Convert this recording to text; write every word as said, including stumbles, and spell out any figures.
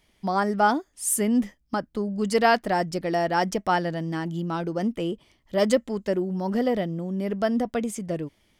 ಮಾಲ್ವಾ, ಸಿಂಧ್ ಮತ್ತು ಗುಜರಾತ್ ರಾಜ್ಯಗಳ ರಾಜ್ಯಪಾಲರನ್ನಾಗಿ ಮಾಡುವಂತೆ ರಜಪೂತರು ಮೊಘಲರನ್ನು ನಿರ್ಬಂಧಪಡಿಸಿದರು.